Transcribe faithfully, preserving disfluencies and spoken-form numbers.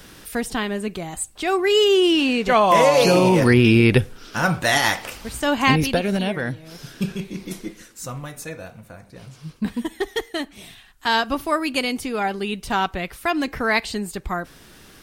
First time as a guest, Joe Reed. Oh, hey. Joe Reed. I'm back. We're so happy. And he's better to than ever. Some might say that, in fact, yes. uh, before we get into our lead topic from the corrections department,